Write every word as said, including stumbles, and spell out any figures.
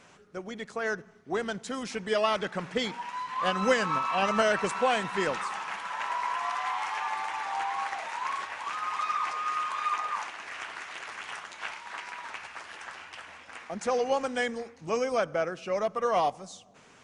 that we declared women, too, should be allowed to compete and win on America's playing fields. Until a woman named Lilly Ledbetter showed up at her office